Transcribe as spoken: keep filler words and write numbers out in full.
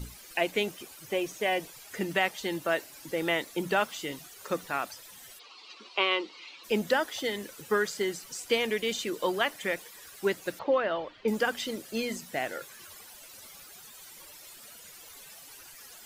I think they said convection, but they meant induction cooktops. And induction versus standard issue electric with the coil, induction is better.